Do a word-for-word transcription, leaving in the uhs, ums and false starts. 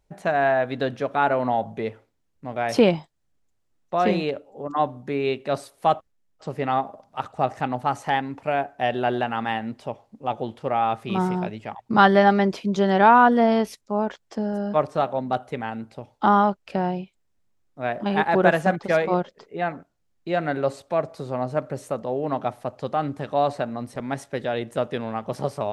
Eh, videogiocare è un hobby, ok? Sì, sì. Poi un hobby che ho s- fatto fino a, a qualche anno fa sempre è l'allenamento, la cultura fisica, Ma, diciamo. ma allenamento in generale, sport? eh? Sport da combattimento. Ah, ok. Eh, Ma io eh, pure ho per fatto esempio, sport. io, io nello sport sono sempre stato uno che ha fatto tante cose e non si è mai specializzato in una cosa sola.